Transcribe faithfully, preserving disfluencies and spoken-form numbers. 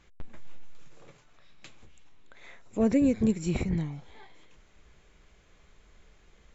воды нет нигде финал